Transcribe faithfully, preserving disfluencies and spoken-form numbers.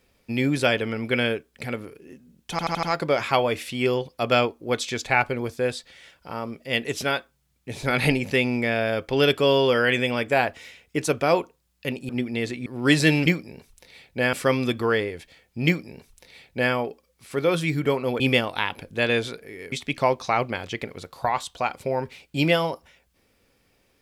news item. I'm going to kind of talk, talk about how I feel about what's just happened with this. Um, and it's not it's not anything uh, political or anything like that. It's about an Newton is it risen Newton now from the grave. Newton. Now, for those of you who don't know what email app that is, it used to be called Cloud Magic, and it was a cross-platform email